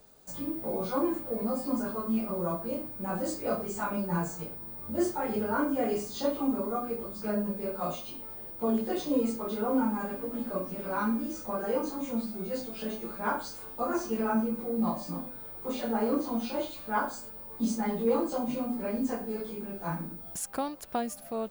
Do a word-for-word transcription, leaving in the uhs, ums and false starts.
Położony w północno-zachodniej Europie, na wyspie o tej samej nazwie. Wyspa Irlandia jest trzecią w Europie pod względem wielkości. Politycznie jest podzielona na Republikę Irlandii, składającą się z dwudziestu sześciu hrabstw, oraz Irlandię Północną, posiadającą sześć hrabstw i znajdującą się w granicach Wielkiej Brytanii. Skąd Państwo